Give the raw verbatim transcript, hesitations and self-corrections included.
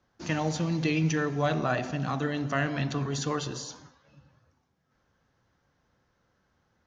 It can also endanger wildlife and other environmental resources.